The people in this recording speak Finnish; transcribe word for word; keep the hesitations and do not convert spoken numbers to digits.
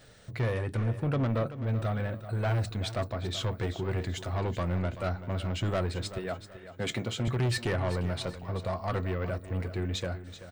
Okei, eli tämmöinen fundamentaalinen lähestymistapa siis sopii, kun yrityksestä halutaan ymmärtää mahdollisimman syvällisesti ja myöskin tuossa niin riskien hallinnassa, että kun halutaan arvioida, että minkä tyylisiä